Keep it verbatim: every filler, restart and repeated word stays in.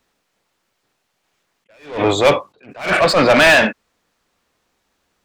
ايوه بالظبط، انت عارف اصلا زمان